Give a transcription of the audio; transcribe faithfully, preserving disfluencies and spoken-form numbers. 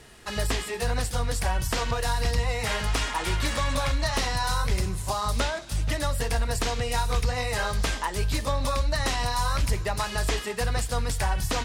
necessity that I slow me stamp somewhere down the lane. I like you boom boom there, I'm informer. You know say that I'm a slow me I go glam. I like you boom boom there. Take that man necessity that I slow me stamp some